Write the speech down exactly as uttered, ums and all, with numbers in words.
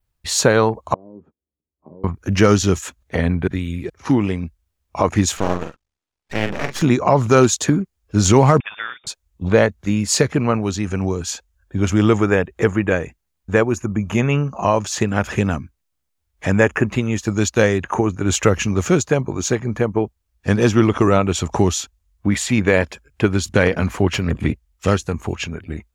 sale of, of Joseph and the fooling of his father. And actually, of those two, the Zohar says that the second one was even worse, because we live with that every day. That was the beginning of Sinat Chinam. And that continues to this day. It caused the destruction of the first temple, the second temple. And as we look around us, of course, we see that to this day, unfortunately, most unfortunately.